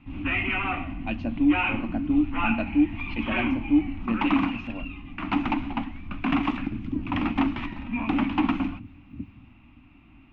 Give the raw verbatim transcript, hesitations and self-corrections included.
Altxatu, borrokatu, handatu eta dantzatu geldirik ezegoen.